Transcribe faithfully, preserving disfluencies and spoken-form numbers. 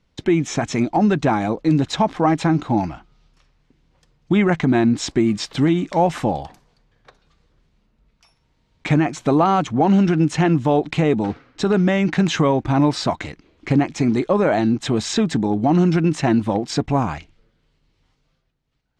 speed setting on the dial in the top right hand corner. We recommend speeds three or four. Connect the large one hundred ten volt cable to the main control panel socket, connecting the other end to a suitable one hundred ten volt supply.